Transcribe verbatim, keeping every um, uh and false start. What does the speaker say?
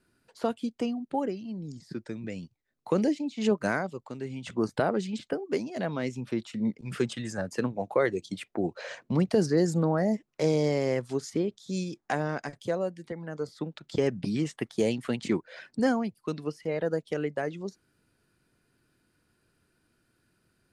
Só que tem um porém nisso também. Quando a gente jogava, quando a gente gostava, a gente também era mais infantilizado. Você não concorda que, tipo, muitas vezes não é, é você que... A, aquela determinado assunto que é besta, que é infantil. Não, é que quando você era daquela idade, você...